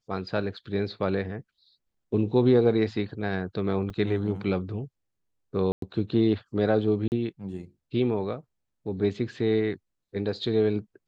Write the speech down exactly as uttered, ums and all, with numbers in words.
पाँच साल एक्सपीरियंस वाले हैं, उनको भी अगर ये सीखना है तो मैं उनके लिए भी हम्म। उपलब्ध हूँ। तो क्योंकि मेरा जो भी जी। टीम होगा वो बेसिक से इंडस्ट्री लेवल